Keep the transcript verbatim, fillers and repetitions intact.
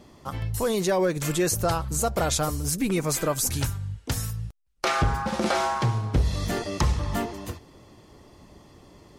Poniedziałek, dwudziesta. Zapraszam, Zbigniew Ostrowski.